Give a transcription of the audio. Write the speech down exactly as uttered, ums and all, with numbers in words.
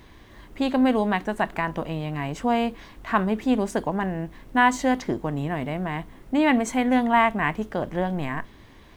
พี่ก็ไม่รู้แม็กจะจัดการตัวเองยังไงช่วยทำให้พี่รู้สึกว่ามันน่าเชื่อถือกว่านี้หน่อยได้ไหมนี่มันไม่ใช่เรื่องแรกนะที่เกิดเรื่องเนี้ย